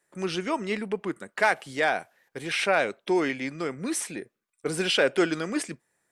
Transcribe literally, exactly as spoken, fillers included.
мы живем, мне любопытно, как я решаю то или иной мысли, разрешаю то или иной мысли